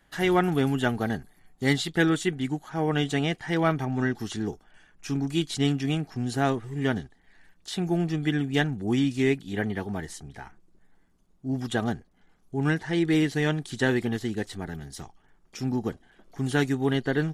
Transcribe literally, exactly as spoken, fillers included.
타이완 외무장관은 낸시 펠로시 미국 하원의장의 타이완 방문을 구실로 중국이 진행 중인 군사훈련은 침공 준비를 위한 모의계획 일환이라고 말했습니다. 우 부장은 오늘 타이베이에서 연 기자회견에서 이같이 말하면서 중국은 군사규범에 따른